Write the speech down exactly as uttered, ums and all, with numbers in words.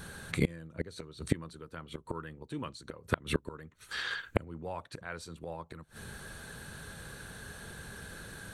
And I guess it was a few months ago, time was recording. Well, two months ago, time was recording. And we walked Addison's Walk, and